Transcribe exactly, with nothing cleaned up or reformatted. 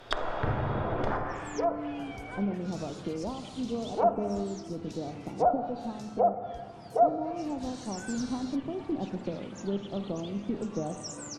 And then we have our curiosity door episodes with the scientific content. And then we have our coffee and contemplation episodes, which are going to address